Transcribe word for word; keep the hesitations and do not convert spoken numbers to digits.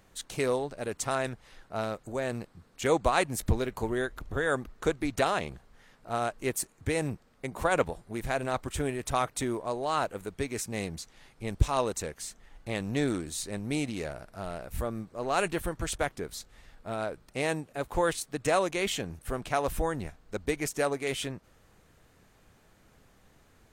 killed at a time uh, when Joe Biden's political career, career could be dying. Uh, it's been incredible. We've had an opportunity to talk to a lot of the biggest names in politics and news and media uh, from a lot of different perspectives. Uh, and, of course, the delegation from California, the biggest delegation